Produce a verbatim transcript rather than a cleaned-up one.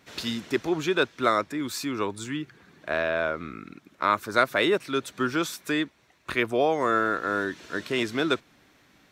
Puis t'es pas obligé de te planter aussi aujourd'hui euh, en faisant faillite. Là. Tu peux juste prévoir un, un, un quinze mille de